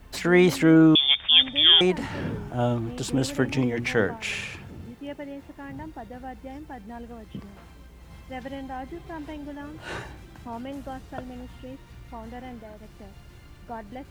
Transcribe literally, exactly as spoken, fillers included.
Three through eight, um, dismissed for junior church. Reverend Raju Sampengulam, Home and Gospel Ministries, founder and director. God bless